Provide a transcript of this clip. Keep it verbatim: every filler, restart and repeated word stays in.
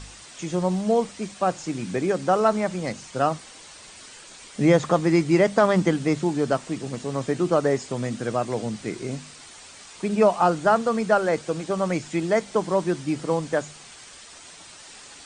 ci sono molti spazi liberi. Io dalla mia finestra riesco a vedere direttamente il Vesuvio da qui, come sono seduto adesso mentre parlo con te. Quindi io, alzandomi dal letto, mi sono messo il letto proprio di fronte a